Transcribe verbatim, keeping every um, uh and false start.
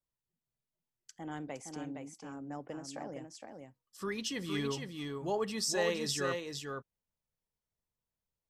And I'm based and in, I'm based in uh, Melbourne, um, Australia. Melbourne, Australia. For each of you, For each of you, what would you say, would you is, say your, is your